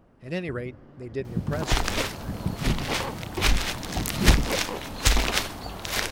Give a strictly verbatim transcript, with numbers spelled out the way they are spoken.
At any rate, they didn't impress me.